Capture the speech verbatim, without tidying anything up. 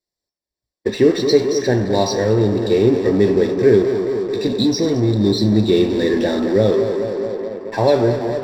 If you were to take this kind of loss early in the game or midway through, it could easily mean losing the game later down the road. However,